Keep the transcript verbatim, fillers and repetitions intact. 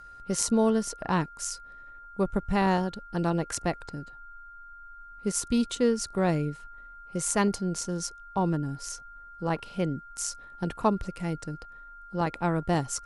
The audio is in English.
His smallest acts were prepared and unexpected. His speeches grave, his sentences ominous, like hints, and complicated, like arabesques.